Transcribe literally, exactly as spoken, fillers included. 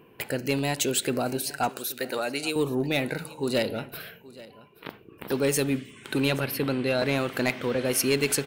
कर दिया मैच और उसके बाद उस आप उस पर दबा दीजिए, वो रूम में एंटर हो जाएगा हो जाएगा तो गाइस अभी दुनिया भर से बंदे आ रहे हैं और कनेक्ट हो रहे हैं गाइस, ये देख सकते